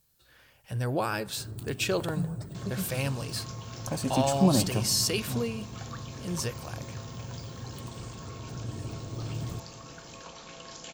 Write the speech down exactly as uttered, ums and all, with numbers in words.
And their wives, their children, their families all stay safely in Ziklag.